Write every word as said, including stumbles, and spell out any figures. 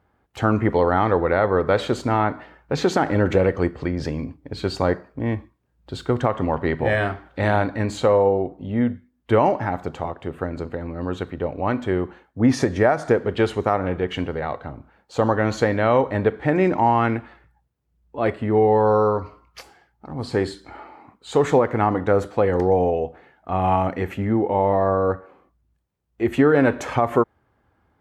turn people around or whatever, that's just not, that's just not energetically pleasing. It's just like, eh, just go talk to more people. Yeah. And, and so you don't have to talk to friends and family members if you don't want to. We suggest it, but just without an addiction to the outcome. Some are going to say no. And depending on like your, I don't want to say social economic does play a role. Uh, if you are, if you're in a tougher